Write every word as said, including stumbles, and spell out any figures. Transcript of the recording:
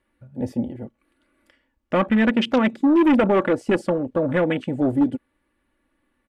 nesse nível. Então a primeira questão é que níveis da burocracia são, estão realmente envolvidos